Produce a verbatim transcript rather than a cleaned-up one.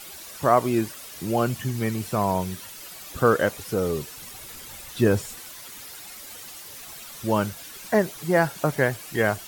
probably is one too many songs per episode. Just one. And yeah, okay, yeah,